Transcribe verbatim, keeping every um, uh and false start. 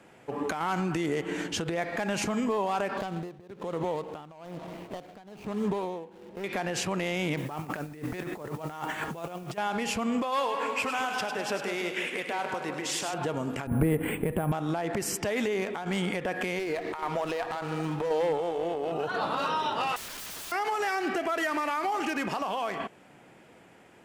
কান দিয়ে শুধু এক কানে শুনবো আর এক কান দিয়ে বের করবো তা নয়, এক কানে শুনবো এই কানে শুনে বাম কান দিয়ে বের করবো না, বরং যা আমি শুনবো শোনার সাথে সাথে এটার প্রতি বিশ্বাস যেমন থাকবে, এটা আমার লাইফ স্টাইলে আমি এটাকে আমলে আনবো। আমলে আনতে পারি, আমার আমল যদি ভালো হয়